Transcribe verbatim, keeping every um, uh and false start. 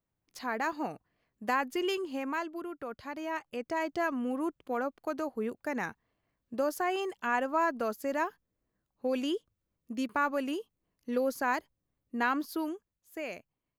ᱪᱷᱟᱰᱟ ᱦᱚᱸ, ᱫᱟᱨᱡᱤᱞᱤᱝ ᱦᱮᱢᱟᱞ ᱵᱩᱨᱩ ᱴᱚᱴᱷᱟ ᱨᱮᱭᱟᱜ ᱮᱴᱟᱜ ᱮᱴᱟᱜ ᱢᱩᱲᱩᱫ ᱯᱚᱨᱚᱵᱽ ᱠᱚᱫᱚ ᱦᱩᱭᱩᱜ ᱠᱟᱱᱟ ᱫᱚᱥᱟᱭᱤᱱ ᱟᱨᱵᱟᱝ ᱫᱚᱥᱮᱨᱟ, ᱦᱳᱞᱤ, ᱫᱤᱯᱟᱵᱚᱞᱤ, ᱞᱳᱥᱟᱨ, ᱱᱟᱢᱥᱩᱝ ᱥᱮ